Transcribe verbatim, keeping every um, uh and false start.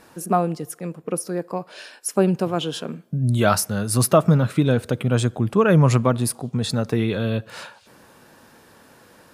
z małym dzieckiem, po prostu jako swoim towarzyszem. Jasne. Zostawmy na chwilę w takim razie kulturę i może bardziej skupmy się na tej